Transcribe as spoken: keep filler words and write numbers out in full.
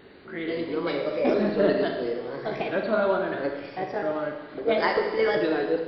Create anything. No, okay, okay, that's what I want to know. That's what I want. Because I could play like this.